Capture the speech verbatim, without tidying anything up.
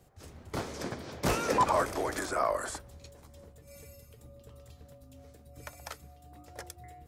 Hardpoint is ours.